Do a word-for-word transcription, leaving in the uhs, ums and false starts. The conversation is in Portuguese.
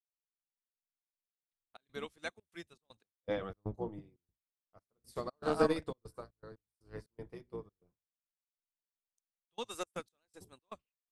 Ah, liberou filé com fritas ontem. É, mas eu não comi. A tradicional eu já zerei todas, tá? Eu já experimentei todas. Todas as tradicionais você experimentou?